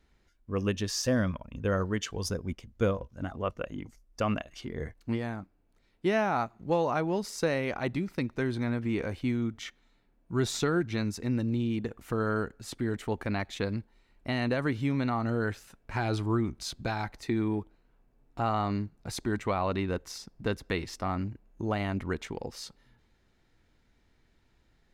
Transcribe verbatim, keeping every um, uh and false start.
religious ceremony. There are rituals that we could build. And I love that you've done that here. Yeah. Yeah. Well, I will say, I do think there's going to be a huge resurgence in the need for spiritual connection. And every human on earth has roots back to um, a spirituality that's that's based on land rituals.